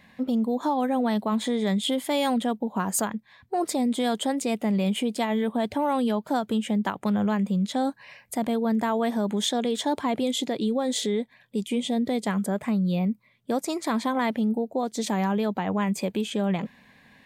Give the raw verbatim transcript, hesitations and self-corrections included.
评估后认为光是人事费用就不划算，目前只有春节等连续假日会通融游客，并宣导不能乱停车。在被问到为何不设立车牌辨识的疑问时，李俊生队长则坦言，有请厂商来评估过，至少要六百万，且必须有两